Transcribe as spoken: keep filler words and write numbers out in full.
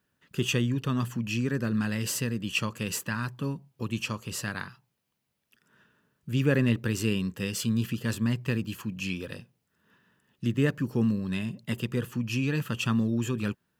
che ci aiutano a fuggire dal malessere di ciò che è stato o di ciò che sarà. Vivere nel presente significa smettere di fuggire. L'idea più comune è che per fuggire facciamo uso di alcuni